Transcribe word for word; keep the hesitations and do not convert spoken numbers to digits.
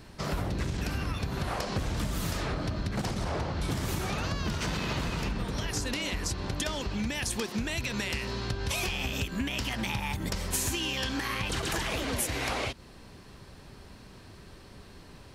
The lesson is, don't mess with Mega Man. Hey, Mega Man, feel my bite.